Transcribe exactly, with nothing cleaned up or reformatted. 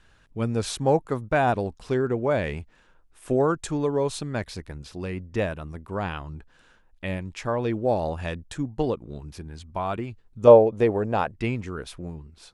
When the smoke of battle cleared away, four Tularosa Mexicans lay dead on the ground, and Charlie Wall had two bullet wounds in his body, though they were not dangerous wounds.